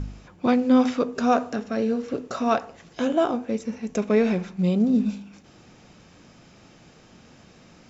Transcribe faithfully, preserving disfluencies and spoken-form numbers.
one North food court, Toa Payoh food court, a lot of places have Toa Payoh have many